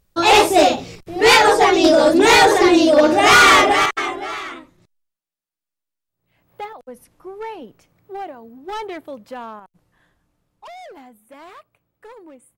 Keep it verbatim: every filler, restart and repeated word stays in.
S. Nuevos amigos, nuevos amigos. Ra, ra, ra. That was great. What a wonderful job. Hola, Zach. ¿Cómo estás?